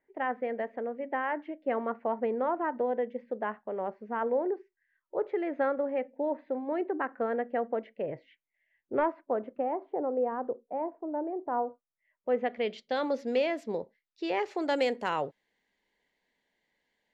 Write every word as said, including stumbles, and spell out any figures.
trazendo essa novidade, que é uma forma inovadora de estudar com nossos alunos, utilizando um recurso muito bacana que é o podcast. Nosso podcast é nomeado É Fundamental, pois acreditamos mesmo que é fundamental